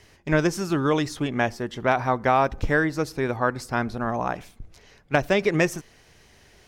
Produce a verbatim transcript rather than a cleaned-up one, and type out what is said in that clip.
You know, this is a really sweet message about how God carries us through the hardest times in our life. But I think it misses